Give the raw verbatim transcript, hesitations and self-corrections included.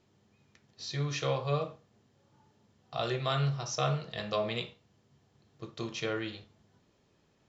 Siew Shaw Her, Aliman Hassan and Dominic Puthucheary